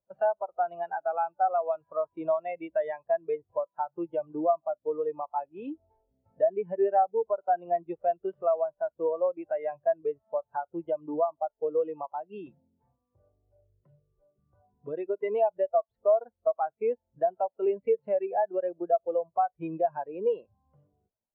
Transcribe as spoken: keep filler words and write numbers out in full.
Selesai pertandingan Atalanta lawan Frosinone ditayangkan Bein Sport satu jam dua empat puluh lima pagi. Dan di hari Rabu pertandingan Juventus lawan Sassuolo ditayangkan Bein Sport satu jam dua empat puluh lima pagi. Berikut ini update top skor, top assist, dan top clean sheet Serie A dua ribu dua puluh empat hingga hari ini.